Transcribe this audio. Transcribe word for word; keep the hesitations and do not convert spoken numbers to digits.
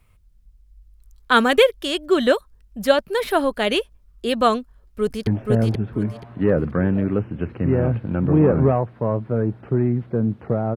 আমাদের কেকগুলো যত্ন সহকারে এবং প্রতিটা প্রতিটা প্রতিটা